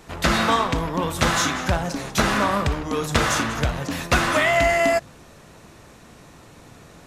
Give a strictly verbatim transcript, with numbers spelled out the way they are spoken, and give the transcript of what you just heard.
Tomorrow's when she cries, tomorrow's when she cries.